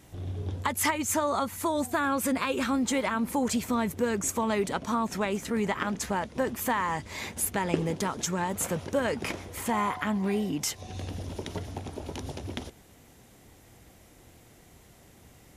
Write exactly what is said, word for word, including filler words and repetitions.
A total of four thousand eight hundred forty-five books followed a pathway through the Antwerp Book Fair, spelling the Dutch words for book, fair and read.